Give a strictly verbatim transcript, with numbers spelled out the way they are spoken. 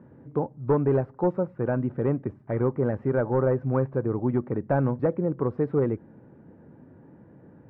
donde las cosas serán diferentes. Agregó que en la Sierra Gorda es muestra de orgullo queretano, ya que en el proceso electoral